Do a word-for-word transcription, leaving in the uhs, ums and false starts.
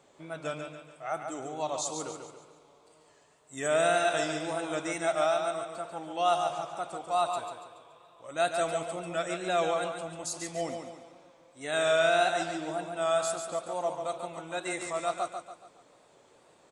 محمدًا عبده ورسوله. يا أيها الذين آمنوا اتقوا الله حق تقاته ولا تموتن إلا وأنتم مسلمون. يا أيها الناس اتقوا ربكم الذي خلقكم